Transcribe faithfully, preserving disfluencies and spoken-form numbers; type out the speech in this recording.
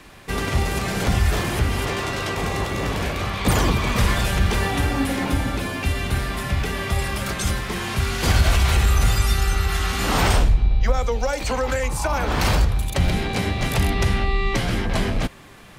You have the right to remain silent.